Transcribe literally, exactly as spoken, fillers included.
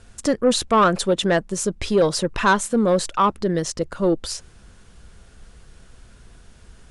The instant response which met this appeal surpassed the most optimistic hopes.